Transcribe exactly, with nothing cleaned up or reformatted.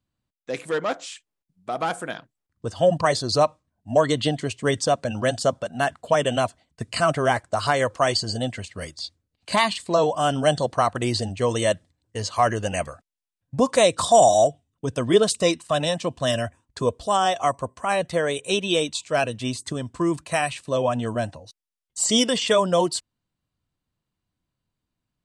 Thank you very much. Bye-bye for now. With home prices up, mortgage interest rates up, and rents up, but not quite enough to counteract the higher prices and interest rates, cash flow on rental properties in Joliet is harder than ever. Book a call with the Real Estate Financial Planner to apply our proprietary eighty-eight strategies to improve cash flow on your rentals. See the show notes